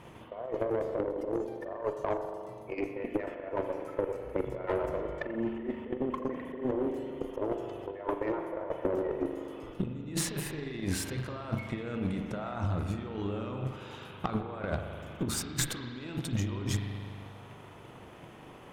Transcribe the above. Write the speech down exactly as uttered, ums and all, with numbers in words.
No início você fez teclado, piano, guitarra, violão. Agora, o seu instrumento de hoje